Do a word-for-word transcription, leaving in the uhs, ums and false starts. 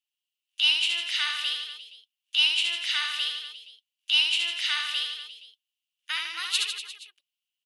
Andrew Coffey. Andrew Coffey. Andrew Coffey. I'm much